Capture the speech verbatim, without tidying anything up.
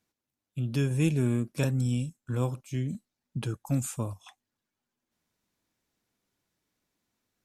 Il devait le gagner lors du de confort.